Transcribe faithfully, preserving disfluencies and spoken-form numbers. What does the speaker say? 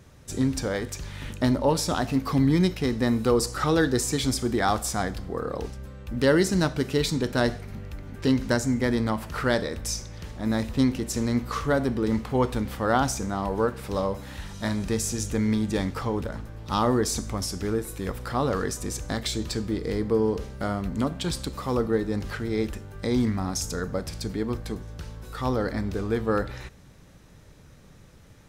into it. And also I can communicate then those color decisions with the outside world. There is an application that I think doesn't get enough credit, and I think it's an incredibly important for us in our workflow, and this is the media encoder. Our responsibility of colorist is actually to be able um, not just to color grade and create a master, but to be able to color and deliver